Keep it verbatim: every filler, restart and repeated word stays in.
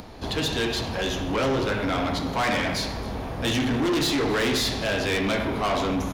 statistics as well as economics and finance, as you can really see a race as a microcosm